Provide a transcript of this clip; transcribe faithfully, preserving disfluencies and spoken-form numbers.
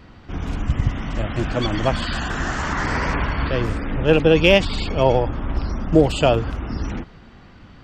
Yeah, I think come on the bus. Okay, a little bit of gas or more so.